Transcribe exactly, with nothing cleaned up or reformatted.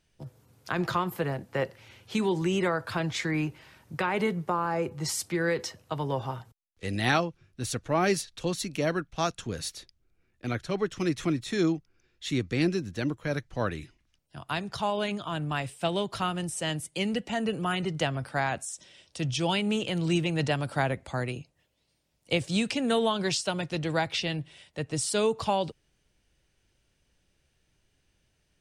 I'm confident that he will lead our country guided by the spirit of aloha. And now, the surprise Tulsi Gabbard plot twist. In October twenty twenty-two, she abandoned the Democratic Party. Now, I'm calling on my fellow common sense, independent-minded Democrats to join me in leaving the Democratic Party. If you can no longer stomach the direction that the so-called